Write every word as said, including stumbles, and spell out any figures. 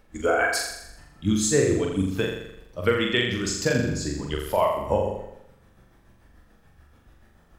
That. You say what you think. A very dangerous tendency when you're far from home.